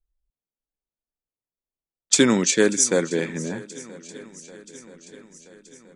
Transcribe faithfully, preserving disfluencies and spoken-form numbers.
Çi nûçe li ser vê hene.